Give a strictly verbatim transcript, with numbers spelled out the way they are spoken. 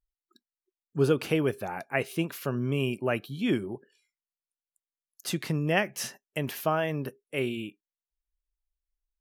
was okay with that. I think for me, like you, to connect and find a